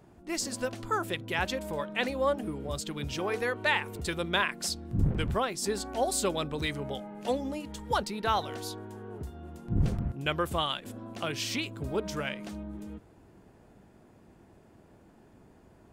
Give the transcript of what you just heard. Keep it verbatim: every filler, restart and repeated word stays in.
This is the perfect gadget for anyone who wants to enjoy their bath to the max. The price is also unbelievable, only twenty dollars. Number five. A chic wood tray.